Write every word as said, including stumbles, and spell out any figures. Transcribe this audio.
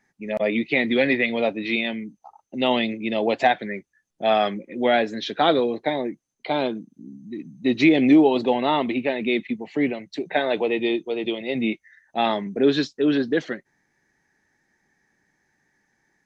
You know, like you can't do anything without the G M knowing, you know, what's happening. Um, whereas in Chicago, it was kind of like, kind of the, the G M knew what was going on, but he kind of gave people freedom to kind of like what they did, what they do in Indy. Um, but it was just, it was just different.